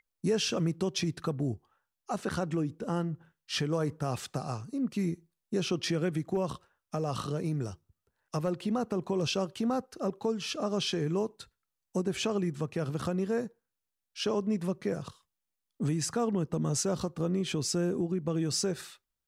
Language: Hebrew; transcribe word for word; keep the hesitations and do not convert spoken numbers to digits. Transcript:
יש אמיתות שהתקבעו. אף אחד לא יטען שלא הייתה הפתעה, אם כי יש עוד שירי ויכוח על האחראים לה. אבל כמעט על כל השאר, כמעט על כל שאר השאלות, עוד אפשר להתווכח, וכנראה שעוד נתווכח. והזכרנו את המעשה החתרני שעושה אורי בר יוסף,